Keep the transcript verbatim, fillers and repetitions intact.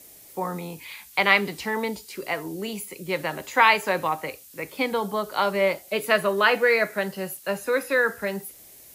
for me, and I'm determined to at least give them a try. So I bought the, the Kindle book of it. It says A Library Apprentice, A Sorcerer Prince